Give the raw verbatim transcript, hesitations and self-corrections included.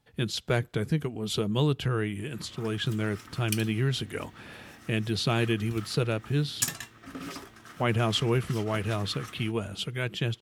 inspect, I think it was a military installation there at the time many years ago, and decided he would set up his White House away from the White House at Key West. So I got a chance to